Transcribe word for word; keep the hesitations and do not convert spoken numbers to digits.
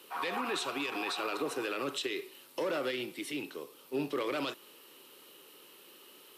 De lunes a viernes a las doce de la noche, hora veinticinco, un programa...